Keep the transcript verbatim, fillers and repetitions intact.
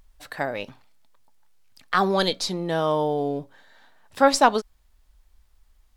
Curry. I wanted to know, first I was